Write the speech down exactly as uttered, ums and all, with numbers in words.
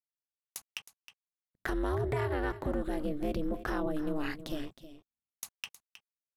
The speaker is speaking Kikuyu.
Kamau ndagaga kũruga gĩtheri mũkawa-inĩ wake.